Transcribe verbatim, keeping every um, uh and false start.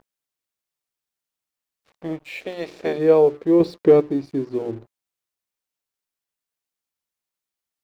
включи сериал пес пятый сезон